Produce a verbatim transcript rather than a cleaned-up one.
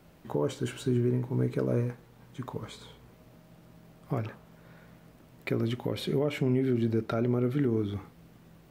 de costas para vocês verem como é que ela é de costas. Olha, aquela de costas. Eu acho um nível de detalhe maravilhoso.